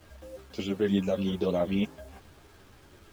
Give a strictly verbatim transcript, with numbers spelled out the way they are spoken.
którzy byli dla mnie idolami.